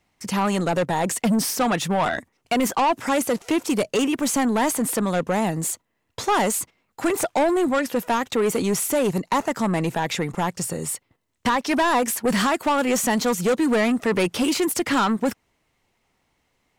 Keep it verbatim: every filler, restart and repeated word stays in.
Italian leather bags, and so much more. And is all priced at fifty to eighty percent less than similar brands. Plus, Quince only works with factories that use safe and ethical manufacturing practices. Pack your bags with high-quality essentials you'll be wearing for vacations to come with